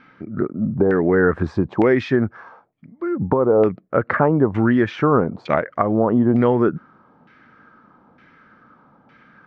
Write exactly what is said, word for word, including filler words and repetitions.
they're aware of his situation, but a, a kind of reassurance. I, I want you to know that